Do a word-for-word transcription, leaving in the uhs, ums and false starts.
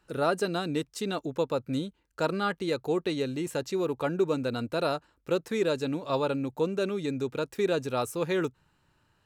ರಾಜನ ನೆಚ್ಚಿನ ಉಪಪತ್ನಿ ಕರ್ನಾಟಿಯ ಕೋಟೆಯಲ್ಲಿ ಸಚಿವರು ಕಂಡುಬಂದ ನಂತರ ಪೃಥ್ವಿರಾಜನು ಅವರನ್ನು ಕೊಂದನು ಎಂದು ಪೃಥ್ವಿರಾಜ್ ರಾಸೊ ಹೇಳುತ್ತಾನೆ.